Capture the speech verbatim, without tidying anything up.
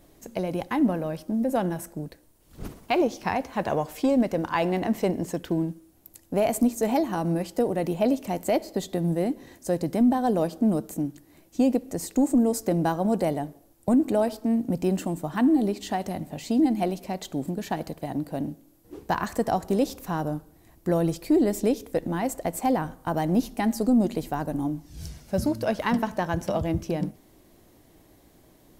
Das L E D-Einbauleuchten besonders gut. Helligkeit hat aber auch viel mit dem eigenen Empfinden zu tun. Wer es nicht so hell haben möchte oder die Helligkeit selbst bestimmen will, sollte dimmbare Leuchten nutzen. Hier gibt es stufenlos dimmbare Modelle und Leuchten, mit denen schon vorhandene Lichtschalter in verschiedenen Helligkeitsstufen geschaltet werden können. Beachtet auch die Lichtfarbe. Bläulich-kühles Licht wird meist als heller, aber nicht ganz so gemütlich wahrgenommen. Versucht euch einfach daran zu orientieren.